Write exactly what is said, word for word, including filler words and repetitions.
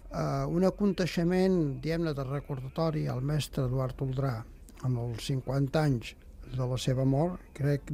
Uh, un aconteixement, diguem-ne, de recordatori al mestre Eduard Toldrà, amb els cinquanta anys de la seva mort, crec